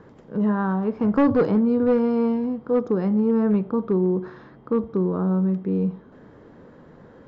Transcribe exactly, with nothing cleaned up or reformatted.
Yeah, you can go to anywhere, go to anywhere, may go to go to uh maybe